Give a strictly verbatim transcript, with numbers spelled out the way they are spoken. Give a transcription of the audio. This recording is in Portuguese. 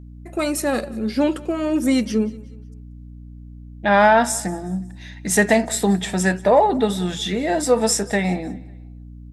sequência junto com um vídeo. Ah, sim. E você tem costume de fazer todos os dias ou você tem.